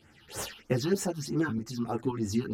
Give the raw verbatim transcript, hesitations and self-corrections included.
Er selbst hat es immer mit diesem alkoholisierten